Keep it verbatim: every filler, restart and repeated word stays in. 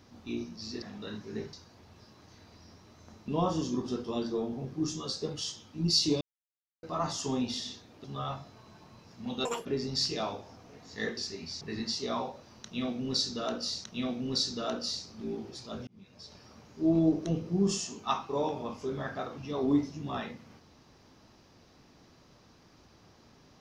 e dizer não dá diferente. Nós, os grupos atuais do Galvão Concurso, nós estamos iniciando preparações na modalidade presencial, certo? Seis. Presencial em algumas cidades, em algumas cidades do estado de Minas. O concurso, a prova foi marcada para o dia oito de maio.